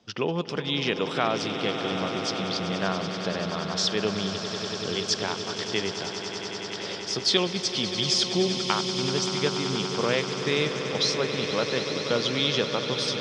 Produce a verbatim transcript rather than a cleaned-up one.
Už dlouho tvrdí, že dochází ke klimatickým změnám, které má na svědomí lidská aktivita. Sociologický výzkum a investigativní projekty v posledních letech ukazují, že tato